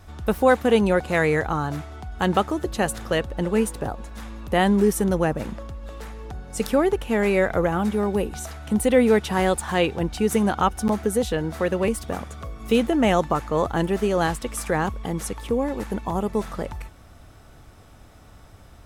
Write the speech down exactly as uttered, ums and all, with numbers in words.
Before putting your carrier on, unbuckle the chest clip and waist belt, then loosen the webbing. Secure the carrier around your waist. Consider your child's height when choosing the optimal position for the waist belt. Feed the male buckle under the elastic strap and secure with an audible click.